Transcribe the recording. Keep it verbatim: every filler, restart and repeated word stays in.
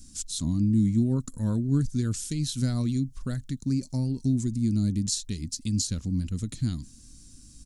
on New York are worth their face value practically all over the United States in settlement of account.